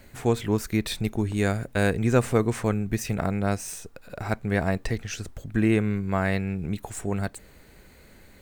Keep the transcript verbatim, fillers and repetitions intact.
Bevor es losgeht, Nico hier. Äh, in dieser Folge von Bisschen anders hatten wir ein technisches Problem. Mein Mikrofon hat